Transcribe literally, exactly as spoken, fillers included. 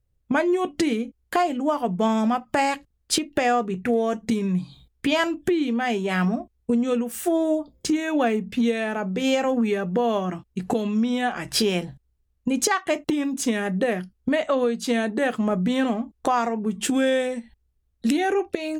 manyuti ka ilwoko bongo mapek ci pe obi two tini pien pii ma iyamo onyo lufu tye wa i pyera abiro wiye aboro i kom mia acel ni cake tin ceng adek me o ceng adek ma bino kot obi cwer lyeru piny